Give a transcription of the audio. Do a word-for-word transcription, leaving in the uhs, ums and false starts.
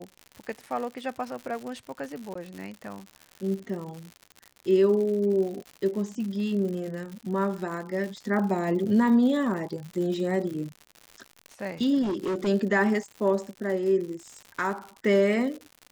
Porque tu falou que já passou por algumas poucas e boas, né? Então, Então, eu eu consegui, menina, uma vaga de trabalho na minha área de engenharia. certo. E eu tenho que dar a resposta para eles até